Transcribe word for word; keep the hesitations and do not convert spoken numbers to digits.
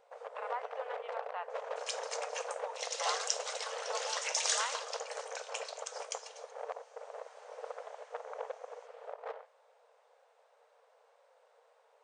Treball dona llibertat. Mentre que puguis veure, no vulguis mai.